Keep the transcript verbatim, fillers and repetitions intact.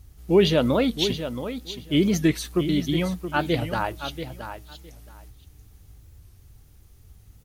Hoje à noite, Hoje à noite eles descobririam a verdade. A verdade.